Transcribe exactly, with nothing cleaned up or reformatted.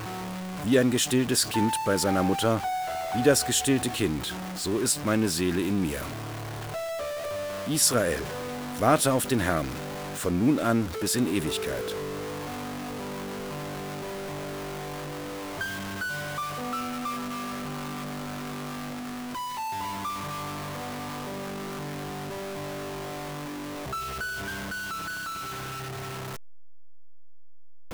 Wie ein gestilltes Kind bei seiner Mutter, wie das gestillte Kind, so ist meine Seele in mir. Israel, warte auf den Herrn, von nun an bis in Ewigkeit.